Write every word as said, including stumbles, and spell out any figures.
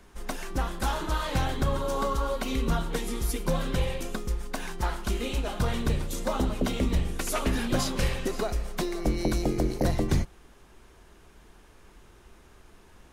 Na kama ya nogi mapenzi usikone. Akiringa kwende chukua mwingine. Sauti nyonge.